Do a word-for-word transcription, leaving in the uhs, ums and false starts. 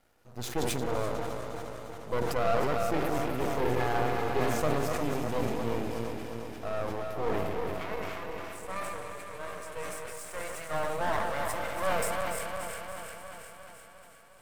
description below. But uh, let's see if we can get there now. Get some of the speed that is uh, reporting. Staging all along. That's impressive.